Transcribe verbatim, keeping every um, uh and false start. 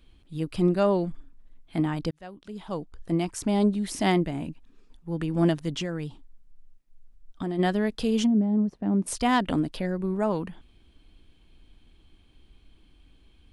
You can go, and I devoutly hope the next man you sandbag will be one of the jury." On another occasion, a man was found stabbed on the Caribou Road.